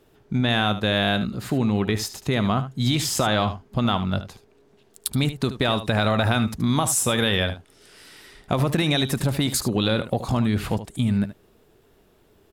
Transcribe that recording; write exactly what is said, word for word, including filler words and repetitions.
med eh, fornordiskt tema, gissar jag på namnet. Mitt upp i allt det här har det hänt massa grejer. Jag har fått ringa lite trafikskolor och har nu fått in